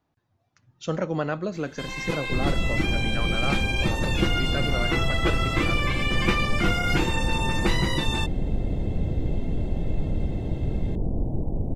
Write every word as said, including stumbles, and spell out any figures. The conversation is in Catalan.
Són recomanables l'exercici regular, com caminar o nedar, o altres activitats de baix impacte articular.